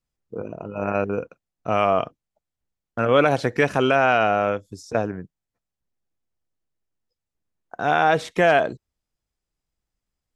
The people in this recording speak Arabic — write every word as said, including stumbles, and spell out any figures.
اه آه. انا بقول لك عشان كده خلاها في السهل منه. اشكال.